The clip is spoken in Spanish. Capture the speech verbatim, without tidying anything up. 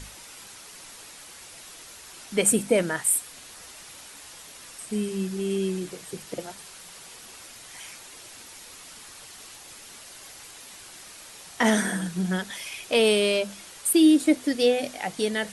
De sistemas. Sí, de sistemas. Ajá. Eh, sí, yo estudié aquí en Argentina